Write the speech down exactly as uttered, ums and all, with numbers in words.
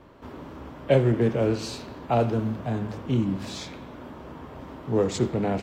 every bit as Adam and Eve's were supernatural.